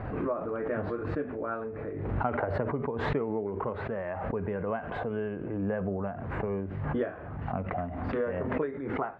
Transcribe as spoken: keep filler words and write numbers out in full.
right the way down with a simple Allen key. Okay, so if we put a steel rule across there, we'd be able to absolutely level that through. Yeah. Okay. So yeah, yeah. completely flat